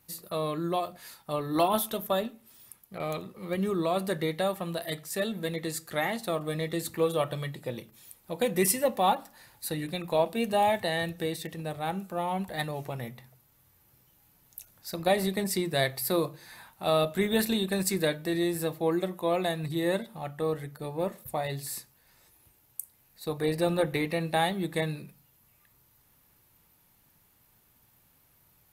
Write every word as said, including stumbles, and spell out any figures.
uh, lo uh, lost a file, uh, when you lost the data from the Excel, when it is crashed or when it is closed automatically. Okay, this is a path, so you can copy that and paste it in the run prompt and open it. So guys, you can see that. So uh, previously you can see that there is a folder called, and here auto recover files. So based on the date and time, you can